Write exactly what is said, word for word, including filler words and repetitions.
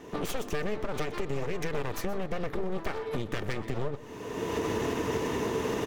sostiene i progetti di rigenerazione delle comunità, interventi